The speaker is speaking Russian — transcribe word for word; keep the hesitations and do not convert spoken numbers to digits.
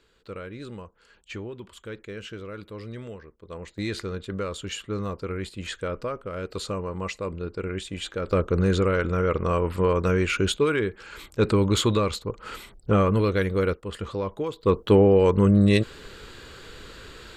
терроризма, чего допускать, конечно, Израиль тоже не может. Потому что если на тебя осуществлена террористическая атака, а это самая масштабная террористическая атака на Израиль, наверное, в новейшей истории этого государства, ну, как они говорят, после Холокоста, то ну, не...